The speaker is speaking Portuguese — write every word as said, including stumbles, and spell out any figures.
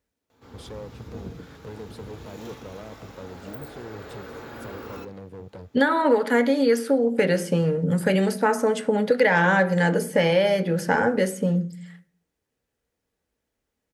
Só, tipo, por exemplo, você voltaria pra lá por causa disso ou tinha, falou, falou não voltar? Não, eu voltaria super, assim. Não foi nenhuma situação, tipo, muito grave, nada sério, sabe? Assim.